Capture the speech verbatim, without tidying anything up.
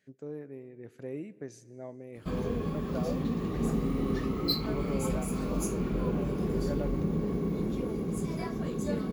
De de de Freddy, pues, no, me dejó impactado, así corroborando lo que lo que dice la